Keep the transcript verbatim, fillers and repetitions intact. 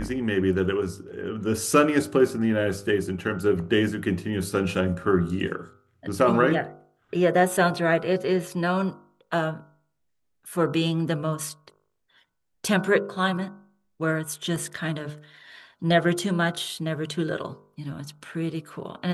maybe that it was the sunniest place in the United States in terms of days of continuous sunshine per year. Does that sound right? Yeah, yeah, that sounds right. It is known uh, for being the most temperate climate, where it's just kind of never too much, never too little. You know, it's pretty cool. And